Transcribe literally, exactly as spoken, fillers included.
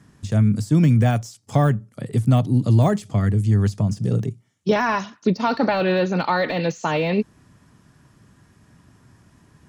I'm assuming that's part, if not a large part, of your responsibility. Yeah, we talk about it as an art and a science.